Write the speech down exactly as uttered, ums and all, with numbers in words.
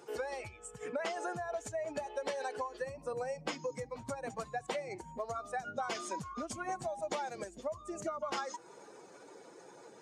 face. Now isn't that a shame that the man I call James are lame? People give him credit, but that's game. My rhymes have niacin, nutrients, also vitamins, proteins, carbohydrates.